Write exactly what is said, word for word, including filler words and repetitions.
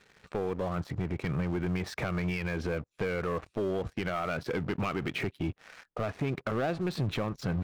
forward line significantly with a miss coming in as a third or a fourth. You know, I don't, so it might be a bit tricky. But I think Erasmus and Johnson